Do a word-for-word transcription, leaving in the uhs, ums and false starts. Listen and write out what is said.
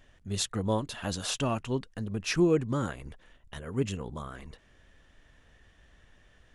Miss Grammont has a startled and matured mind, an original mind.